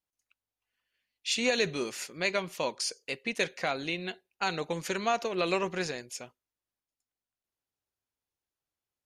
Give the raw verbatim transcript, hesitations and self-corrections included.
Shia LaBeouf, Megan Fox e Peter Cullen hanno confermato la loro presenza.